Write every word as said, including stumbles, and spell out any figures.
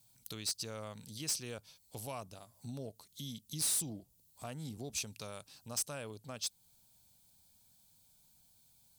То есть, если ВАДА, МОК и ИСУ, они, в общем-то, настаивают на